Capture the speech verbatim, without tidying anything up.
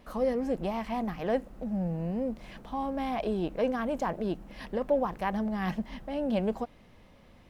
เขาจะรู้สึกแย่แค่ไหนแล้วพ่อแม่อีกแล้วงานที่จัดอีกแล้วประวัติการทำงานแม่งเห็นเป็นคน